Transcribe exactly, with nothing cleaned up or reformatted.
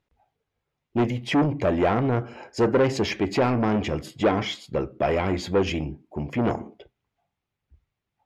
L'ediziun taliana s'adressa specialmaing als giasts dal pajais vaschin cunfinont.